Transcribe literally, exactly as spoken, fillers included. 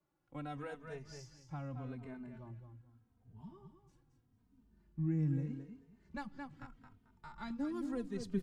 When I've read this parable again and gone, what? Really? Now, now I, I know I've read this before.